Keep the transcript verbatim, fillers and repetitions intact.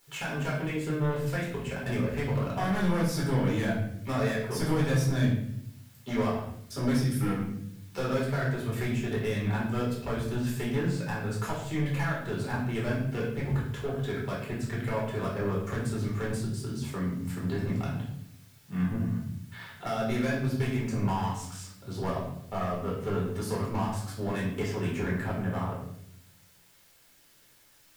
chat in Japanese in the Facebook chat. Anyway, people know that. I know the word Sugoi, yeah. Oh yeah, cool. Sugoi desu ne. You are. So I'm basically fluent. So those characters were featured in adverts, posters, figures, and as costumed characters at the event that people could talk to, like kids could go up to, like they were princes and princesses from, from Disneyland. Mm-hmm. Uh, the event was big into masks as well, uh, the, the, the sort of masks worn in Italy during Carnival.